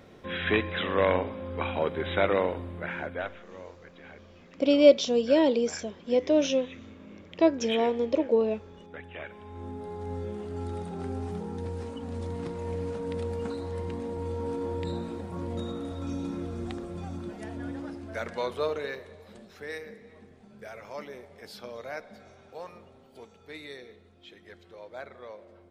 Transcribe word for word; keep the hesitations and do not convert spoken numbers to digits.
فکر را و حادثه را و هدف را و جهت. Привет, Джо, я Алиса. Я тоже. Как дела? На другое. در بازار کوفه در حال اسارت اون خطبه شگفت‌آور را